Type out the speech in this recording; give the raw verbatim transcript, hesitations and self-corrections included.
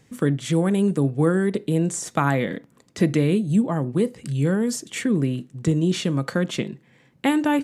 for joining the Word Inspired. Today, you are with yours truly, Denisha McCurchin, and I